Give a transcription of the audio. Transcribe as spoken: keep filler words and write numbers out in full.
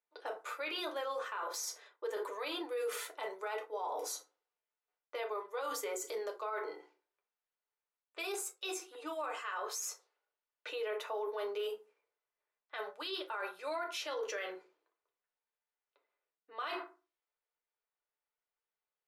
a pretty little house with a green roof and red walls. There were roses in the garden. "This is your house," Peter told Wendy, "and we are your children." My